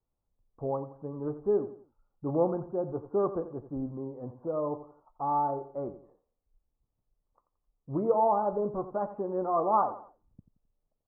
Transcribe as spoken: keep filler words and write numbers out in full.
Points fingers too. The woman said, the serpent deceived me, and so I ate. We all have imperfection in our life.